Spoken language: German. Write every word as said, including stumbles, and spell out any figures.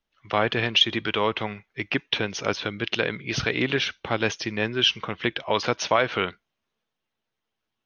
Weiterhin steht die Bedeutung Ägyptens als Vermittler im israelisch-palästinensischen Konflikt außer Zweifel.